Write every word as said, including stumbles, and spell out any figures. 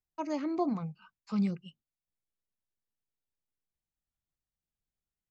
하루에 한 번만 가, 저녁에.